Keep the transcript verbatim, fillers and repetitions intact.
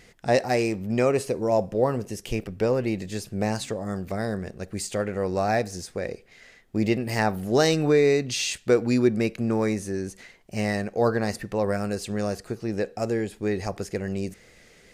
I, I noticed that we're all born with this capability to just master our environment. Like we started our lives this way. We didn't have language, but we would make noises and organize people around us and realize quickly that others would help us get our needs.